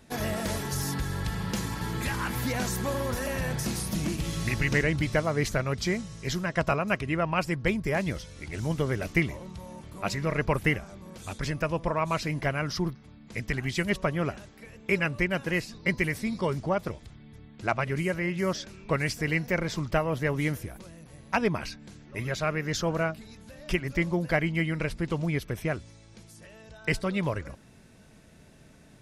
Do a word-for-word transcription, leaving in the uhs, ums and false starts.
Gracias por existir. Mi primera invitada de esta noche es una catalana que lleva más de veinte años en el mundo de la tele. Ha sido reportera, ha presentado programas en Canal Sur, en Televisión Española, en Antena tres, en Telecinco, en cuatro. La mayoría de ellos con excelentes resultados de audiencia. Además, ella sabe de sobra que le tengo un cariño y un respeto muy especial. Es Toñi Moreno.